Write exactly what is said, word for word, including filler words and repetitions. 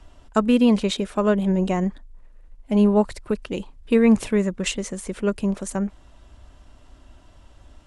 Obediently she followed him again, and he walked quickly, peering through the bushes as if looking for something.